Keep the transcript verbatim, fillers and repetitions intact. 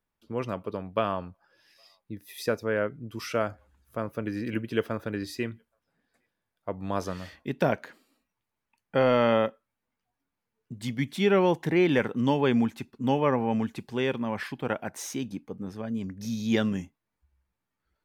можно, а потом бам, и вся твоя душа Final Fantasy, любителя Final Fantasy семь обмазана. Итак, э- дебютировал трейлер новой мульти... нового мультиплеерного шутера от Sega под названием «Гиены».